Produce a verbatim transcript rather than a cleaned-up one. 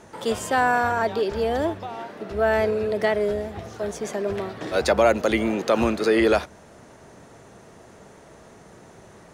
Kisah adik dia, Tuan Negara Puan Sri Saloma. Cabaran paling utama untuk saya ialah